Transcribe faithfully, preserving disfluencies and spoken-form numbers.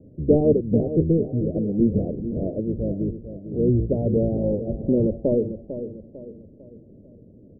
Doubt it, doubt it. Yeah, I mean, these albums, uh, I just have this raised eyebrow, I smell a fart.